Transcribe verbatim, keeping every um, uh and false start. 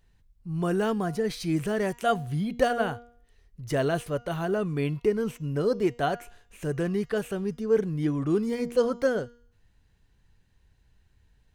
मला माझ्या शेजाऱ्याचा वीट आला, ज्याला स्वतहाला मेंटेनन्स न देताच सदनिका समितीवर निवडून यायचं होतं.